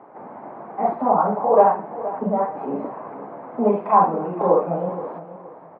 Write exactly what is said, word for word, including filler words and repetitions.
E sto ancora inattesa nel caso ritorni